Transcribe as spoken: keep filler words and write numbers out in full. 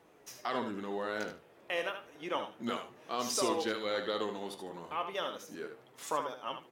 I don't even know where I am. And I, you don't? No. I'm so, so jet lagged. I don't know what's going on. I'll be honest. Yeah. From it, I'm